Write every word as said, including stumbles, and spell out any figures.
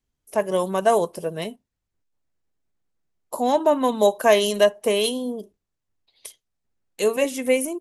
Instagram uma da outra, né? Como a Momoca ainda tem. Eu vejo de vez em